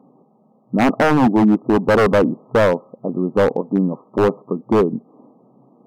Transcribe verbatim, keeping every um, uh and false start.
Not only will you feel better about yourself as a result of being a force for good,